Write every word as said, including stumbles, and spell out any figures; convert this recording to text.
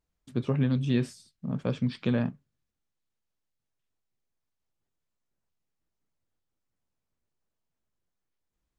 بتروح لنود جي اس، ما فيهاش مشكلة يعني.